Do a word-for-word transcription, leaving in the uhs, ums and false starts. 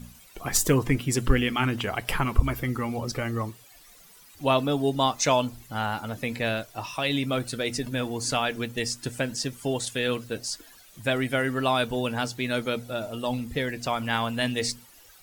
I still think he's a brilliant manager. I cannot put my finger on what was going wrong. Well, Millwall march on, uh, and I think a, a highly motivated Millwall side with this defensive force field that's very, very reliable and has been over a, a long period of time now, and then this